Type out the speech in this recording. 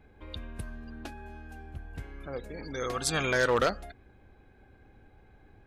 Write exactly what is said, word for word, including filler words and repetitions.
அதுக்கு இந்த ஒரிஜினல் லேயரோட